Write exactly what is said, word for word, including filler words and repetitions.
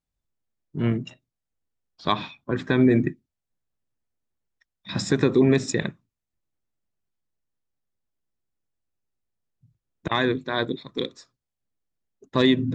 امم صح، عرفتها منين دي؟ حسيتها تقول ميسي يعني. تعادل تعادل لحد دلوقتي. طيب